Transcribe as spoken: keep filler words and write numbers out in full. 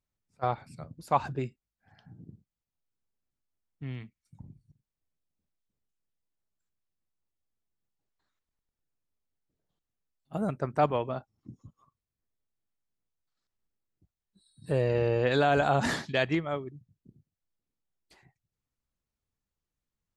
صح صح صاحبي. امم. اه ده انت متابعه بقى. إيه لا لا ده قديم قوي.